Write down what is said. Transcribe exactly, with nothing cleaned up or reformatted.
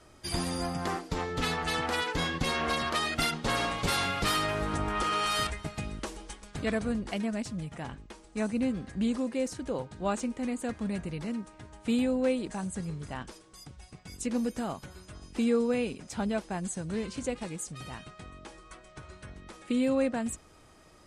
여러분 안녕하십니까? 여기는 미국의 수도 워싱턴에서 보내드리는 브이오에이 방송입니다. 지금부터 브이오에이 저녁 방송을 시작하겠습니다. 브이오에이 방송